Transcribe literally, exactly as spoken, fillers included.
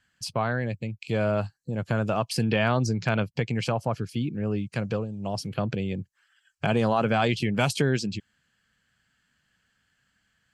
inspiring. I think, uh, you know, kind of the ups and downs and kind of picking yourself off your feet and really kind of building an awesome company and adding a lot of value to investors and to